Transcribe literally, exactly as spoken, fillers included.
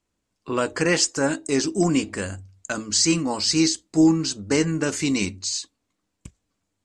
La cresta és única, amb cinc o sis punts ben definits.